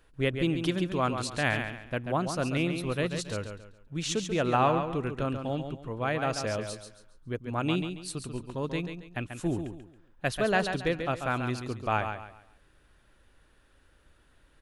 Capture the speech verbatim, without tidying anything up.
We had been given to understand that once our names were registered, we should be allowed to return home to provide ourselves with money, suitable clothing, and food, as well as to bid our families goodbye.